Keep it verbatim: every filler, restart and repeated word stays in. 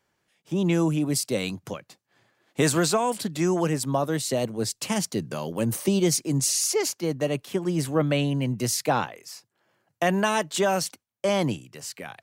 He knew he was staying put. His resolve to do what his mother said was tested, though, when Thetis insisted that Achilles remain in disguise. And not just any disguise.